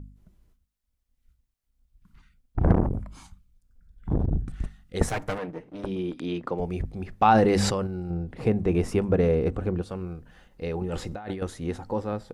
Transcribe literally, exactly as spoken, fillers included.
Exactamente. Y, y como mis, mis padres son gente que siempre, por ejemplo, son eh, universitarios y esas cosas,